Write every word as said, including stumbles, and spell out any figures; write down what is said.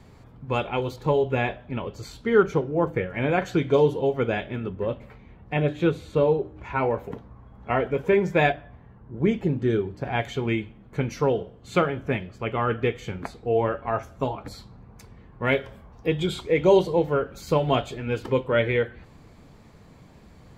but I was told that, you know, it's a spiritual warfare, and it actually goes over that in the book, and it's just so powerful. All right, the things that we can do to actually control certain things, like our addictions or our thoughts, right? It just, it goes over so much in this book right here.